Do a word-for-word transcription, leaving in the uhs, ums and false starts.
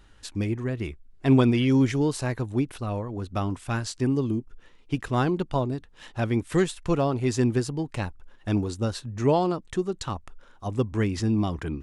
made ready, and when the usual sack of wheat flour was bound fast in the loop, he climbed upon it, having first put on his invisible cap, and was thus drawn up to the top of the brazen mountain.